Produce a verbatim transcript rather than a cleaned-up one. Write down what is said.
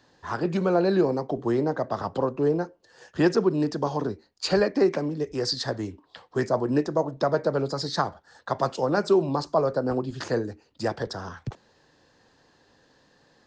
ha re dumelane le yona kopo ena kapa raporoto ena re etse bonnete ba hore tjhelete e tlamehile e ya setjhabeng ho etsa bonnete ba hore tabatabelo tsa setjhaba kapa tsona tseo mmasepala o tlamehang ho di fihlelle di a phethahala.